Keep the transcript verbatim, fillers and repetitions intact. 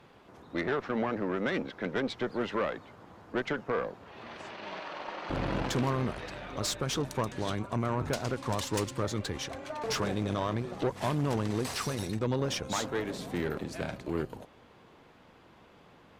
We hear from one who remains convinced it was right, Richard Pearl. Tomorrow night, a special Frontline America at a Crossroads presentation. Training an army or unknowingly training the militias. My greatest fear is that we're